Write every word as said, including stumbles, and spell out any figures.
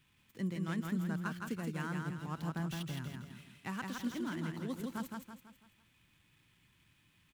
In den neunzehnhundertachtziger Jahren Reporter beim Stern. Er hatte schon immer eine große Fast